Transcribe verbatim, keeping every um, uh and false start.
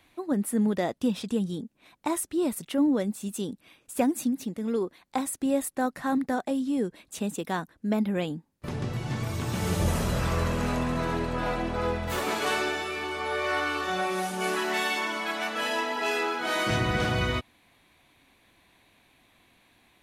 中文字幕的电视电影 S B S 中文集锦，详情请登录 s b s dot com dot a u 前斜杠 mentoring。